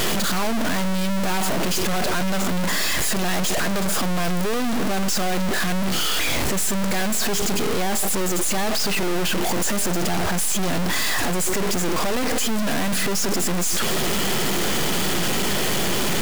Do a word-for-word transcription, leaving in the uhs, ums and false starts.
Raum einnehmen darf, ob ich dort anderen, vielleicht andere von meinem Willen überzeugen kann. Das sind ganz wichtige erste sozialpsychologische Prozesse, die da passieren. Also es gibt diese kollektiven Einflüsse, diese